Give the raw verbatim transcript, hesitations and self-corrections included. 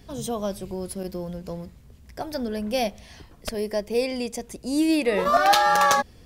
주셔가지고 저희도 오늘 너무 깜짝 놀란 게 저희가 데일리 차트 이 위를